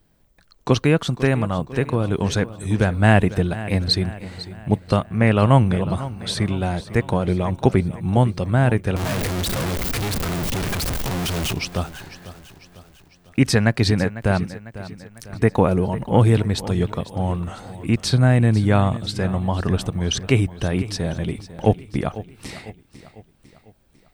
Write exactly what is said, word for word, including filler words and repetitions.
Koska jakson teemana on tekoäly, on se hyvä määritellä ensin, mutta meillä on ongelma, sillä tekoälyllä on kovin monta määritelmää konsensusta. Itse näkisin, että tekoäly on ohjelmisto, joka on itsenäinen ja sen on mahdollista myös kehittää itseään eli oppia.